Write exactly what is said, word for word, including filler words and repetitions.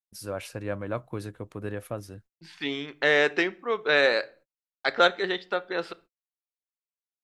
Eu acho que seria a melhor coisa que eu poderia fazer. Sim, é, tem pro... é, é claro que a gente tá pensando.